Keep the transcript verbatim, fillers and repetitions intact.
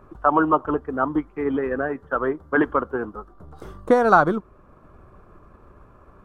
தமிழ் மக்களுக்கு நம்பிக்கை இல்லை என இச்சபை வெளிப்படுத்துகின்றது. கேரளாவில்